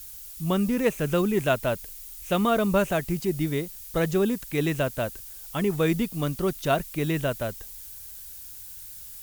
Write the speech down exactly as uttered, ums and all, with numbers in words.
मंदिरे सजवली जातात, समारंभासाठीचे दिवे प्रज्वलित केले जातात आणि वैदिक मंत्रोच्चार केले जातात.